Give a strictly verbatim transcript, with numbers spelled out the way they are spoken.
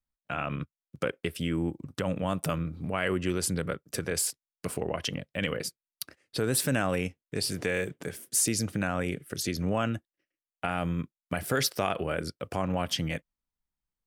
Um, but if you don't want them, why would you listen to to this before watching it? Anyways, so this finale, this is the the season finale for season one. Um, my first thought was, upon watching it,